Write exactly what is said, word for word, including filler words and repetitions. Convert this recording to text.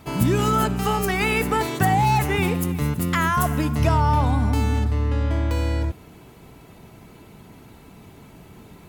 You look for me, but baby, I'll be gone.